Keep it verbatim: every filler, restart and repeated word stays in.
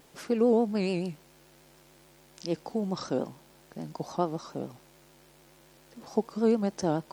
אפילו מיקום אחר, כן, כוכב אחר. אתם חוקרים את